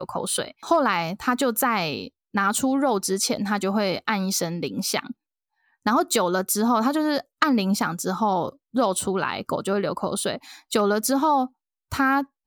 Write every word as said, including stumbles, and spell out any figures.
流口水。后来他就在拿出肉之前，他就会按一声铃响，然后久了之后，他就是按铃响之后肉出来，狗就会流口水。久了之后，他